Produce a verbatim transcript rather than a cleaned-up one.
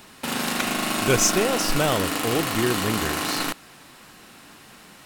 The stale smell of old beer lingers.